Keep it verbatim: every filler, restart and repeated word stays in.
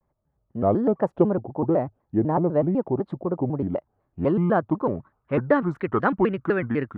நல்ல கஸ்டமருக்கு கூட என்னால விலையை குறைச்சு கொடுக்க முடியல. எல்லாத்துக்கும் ஹெட் ஆஃபீஸ் கிட்ட தான் போய் நிற்க வேண்டியிருக்கு.